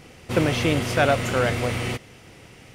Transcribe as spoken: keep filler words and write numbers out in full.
the machine set up correctly.